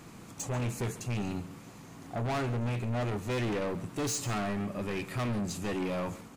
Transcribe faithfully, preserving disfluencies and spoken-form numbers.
twenty fifteen, I wanted to make another video, but this time of a Cummins video.